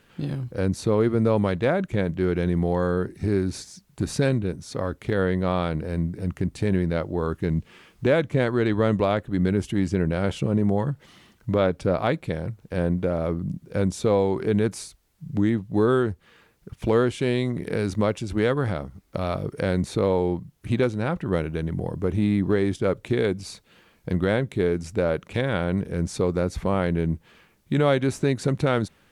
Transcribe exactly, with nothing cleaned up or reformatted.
Yeah. And so even though my dad can't do it anymore, his descendants are carrying on and, and continuing that work. And Dad can't really run Blackaby Ministries International anymore, but uh, I can. And uh, and so and it's we we're flourishing as much as we ever have. Uh, and so he doesn't have to run it anymore, but he raised up kids and grandkids that can, and so that's fine. And you know, I just think sometimes